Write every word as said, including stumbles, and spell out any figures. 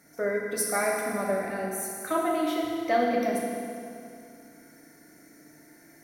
Ferg described her mother as combination delicatessen.